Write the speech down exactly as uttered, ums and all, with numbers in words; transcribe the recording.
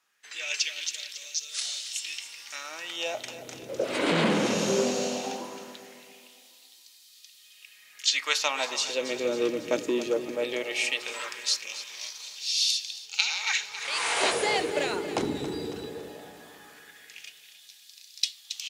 Piace cosa, ragazzi. Aia. Sì, questa non è decisamente una delle mie parti di gioco meglio riuscite della pistola. Ah! Sempre!